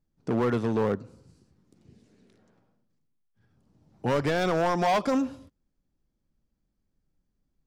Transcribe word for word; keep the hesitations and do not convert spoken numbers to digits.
The word of the Lord. Well, again, a warm welcome.